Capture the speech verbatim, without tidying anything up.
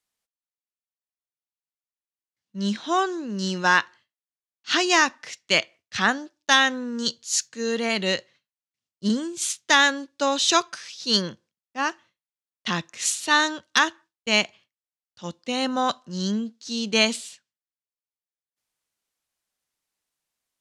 日本には早くて簡単に作れるインスタント食品がたくさんあってとても人気です。